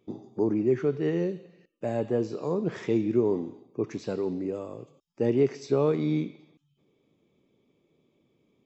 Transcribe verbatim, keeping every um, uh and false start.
بریده شده، بعد از آن خیرون پشت سر اون میاد. در یک جایی